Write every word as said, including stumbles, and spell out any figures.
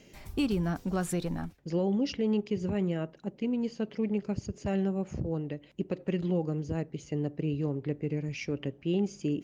Ирина Глазырина. Злоумышленники звонят от имени сотрудников социального фонда и под предлогом записи на прием для перерасчета пенсии